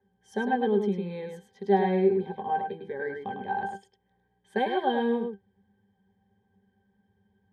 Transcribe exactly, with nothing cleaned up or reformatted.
So my little teenies, today we have on a very fun guest. Say hello